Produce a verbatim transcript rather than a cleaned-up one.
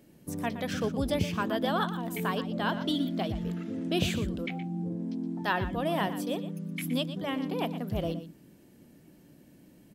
মাঝখানটা সবুজ আর সাদা দেওয়া আর সাইডটা পিঙ্ক টাইপের, বেশ সুন্দর। তারপরে আছে স্নেক প্ল্যান্টের একটা ভ্যারাইটি।